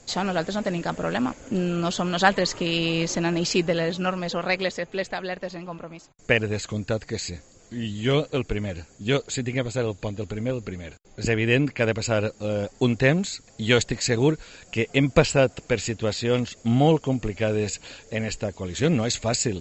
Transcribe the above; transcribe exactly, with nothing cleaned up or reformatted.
Això nosaltres no tenim cap problema. No som nosaltres qui se n'han eixit de les normes o regles establertes en Compromís. Per descomptat que sí. Jo el primer. Jo, si tinc que passar el pont el primer, el primer. És evident que ha de passar eh, un temps. Jo estic segur que hem passat per situacions molt complicades en esta coalició. No és fàcil.